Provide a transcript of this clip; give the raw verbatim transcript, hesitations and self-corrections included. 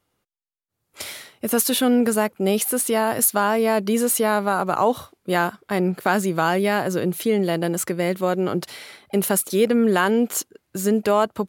Jetzt hast du schon gesagt, nächstes Jahr ist Wahljahr. Dieses Jahr war aber auch ja ein quasi Wahljahr. Also in vielen Ländern ist gewählt worden und in fast jedem Land sind dort